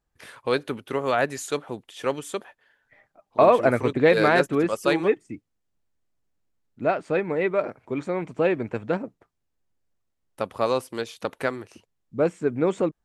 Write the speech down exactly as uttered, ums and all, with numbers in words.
هو انتوا بتروحوا عادي الصبح وبتشربوا الصبح؟ هو مش اه انا كنت المفروض جايب معايا الناس بتبقى تويست صايمة؟ وبيبسي. لا صايمة ايه بقى، كل سنة وانت طيب، انت في دهب. طب خلاص ماشي، طب كمل. بس بنوصل